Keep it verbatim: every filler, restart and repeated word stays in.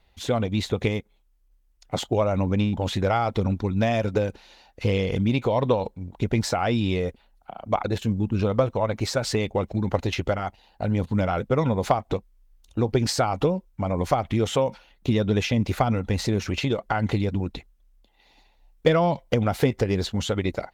visto che a scuola non venivo considerato, ero un po' il nerd, e mi ricordo che pensai eh, bah, adesso mi butto giù dal balcone, chissà se qualcuno parteciperà al mio funerale, però non l'ho fatto. L'ho pensato, ma non l'ho fatto. Io so che gli adolescenti fanno il pensiero del suicidio, anche gli adulti, però è una fetta di responsabilità.